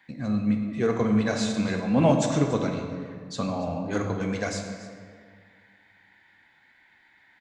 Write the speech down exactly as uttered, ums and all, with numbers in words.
あの喜びを見出す人もいれば、ものを作ることにその喜びを見出す。